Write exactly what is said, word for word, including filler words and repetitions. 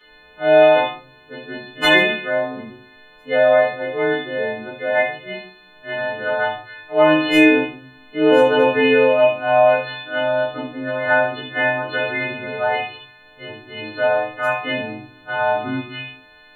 Something like this is uh, something uh,